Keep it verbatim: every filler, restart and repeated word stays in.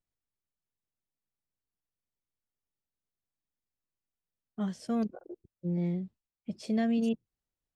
あ、そうなんですね。え、ちなみに、